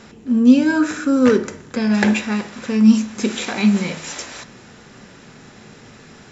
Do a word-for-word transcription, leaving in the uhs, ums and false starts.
New food that I'm try planning to try next.